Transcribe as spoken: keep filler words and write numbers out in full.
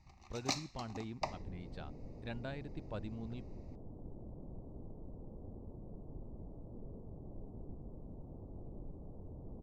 പ്രഗതി പാണ്ഡെയും അഭിനയിച്ച രണ്ടായിരത്തി പതിമൂന്നിൽ